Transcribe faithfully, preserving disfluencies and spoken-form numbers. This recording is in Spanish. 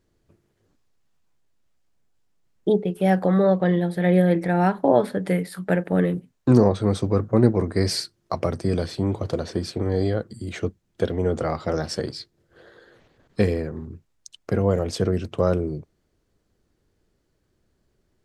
¿Y te queda cómodo con los horarios del trabajo o se te superponen? No, se me superpone porque es a partir de las cinco hasta las seis y media y yo termino de trabajar a las seis. Em, pero bueno, al ser virtual